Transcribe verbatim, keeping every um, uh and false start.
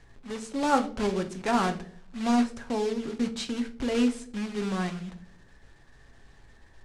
This love towards God must hold the chief place in the mind.